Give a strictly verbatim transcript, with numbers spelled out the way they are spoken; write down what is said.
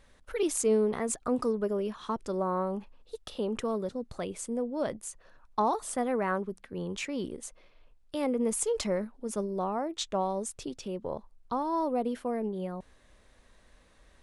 Pretty soon, as Uncle Wiggily hopped along, he came to a little place in the woods, all set around with green trees. And in the center was a large doll's tea table, all ready for a meal.